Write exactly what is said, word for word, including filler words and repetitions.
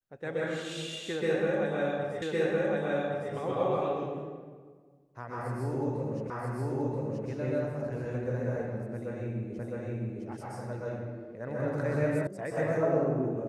هتعمل كده كده كده تسمعه. هعمل مشكلة هعمل مشكلة بالنسبة لي بالنسبة لي مش أحسن حاجة. يعني أنا ممكن أتخيل ساعتها بقى لو